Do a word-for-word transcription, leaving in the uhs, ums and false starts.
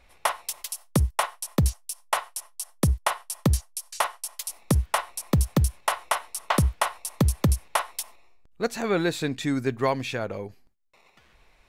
Let's have a listen to the drum shadow.